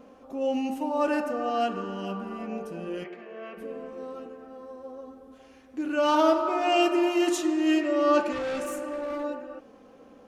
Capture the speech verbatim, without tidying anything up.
confortamente che vana, gran medicina che sana,